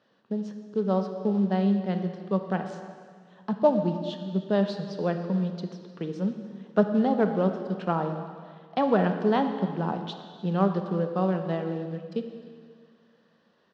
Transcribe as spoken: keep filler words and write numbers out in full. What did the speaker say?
means to those whom they intended to oppress, upon which the persons were committed to prison, but never brought to trial, and were at length obliged, in order to recover their liberty,